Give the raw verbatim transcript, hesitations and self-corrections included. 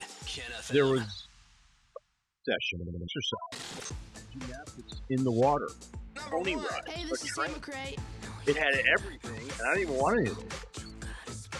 there was session exercise gymnastics in the water, pony ride, hey, this is Sam McRae. It had everything, and I didn't even want any of it.